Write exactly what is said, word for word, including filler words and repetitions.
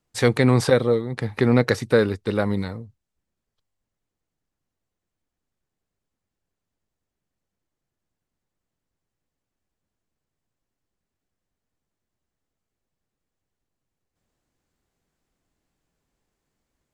que en un cerro, güey, que, que en una casita de, de lámina, güey.